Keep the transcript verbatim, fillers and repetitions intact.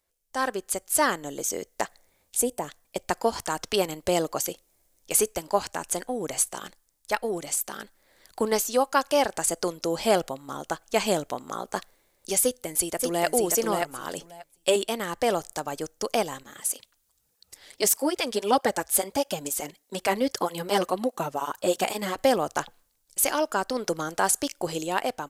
Tarvitset säännöllisyyttä, sitä, että kohtaat pienen pelkosi ja sitten kohtaat sen uudestaan ja uudestaan, kunnes joka kerta se tuntuu helpommalta ja helpommalta ja sitten siitä sitten tulee siitä uusi tulee, normaali, tulee. Ei enää pelottava juttu elämääsi. Jos kuitenkin lopetat sen tekemisen, mikä nyt on jo melko mukavaa eikä enää pelota, se alkaa tuntumaan taas pikkuhiljaa epämukavalta.